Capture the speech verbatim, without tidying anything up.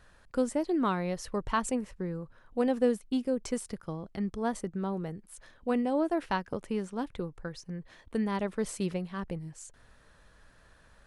Cosette and Marius were passing through one of those egotistical and blessed moments when no other faculty is left to a person than that of receiving happiness.